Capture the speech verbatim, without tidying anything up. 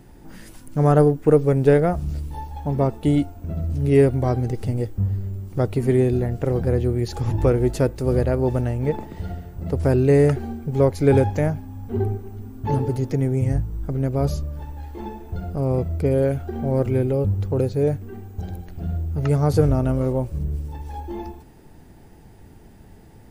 हमारा वो पूरा बन जाएगा और बाकी ये बाद में देखेंगे। बाकी फिर ये लेंटर वगैरह जो भी इसका ऊपर की छत वगैरह है वो बनाएंगे। तो पहले ब्लॉक्स ले लेते हैं यहाँ पे जितने भी हैं अपने पास। ओके और ले लो थोड़े से। अब यहाँ से बनाना है मेरे को।